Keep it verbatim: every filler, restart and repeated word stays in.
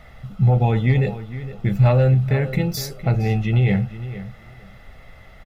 Mobile Unit with Alan Perkins as an engineer.